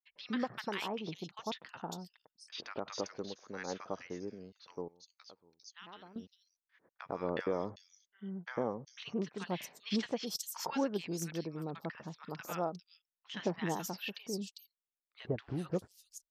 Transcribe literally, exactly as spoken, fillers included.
Wie macht man eigentlich einen Podcast? Ich dachte, dafür muss man einfach reden. So, also, labern. Aber ja. Hm. Ja. Klingt super. Nicht, dass ich Kurse geben würde, wie man Podcast macht, aber ich lasse mir einfach so stehen. Ja, du wirkst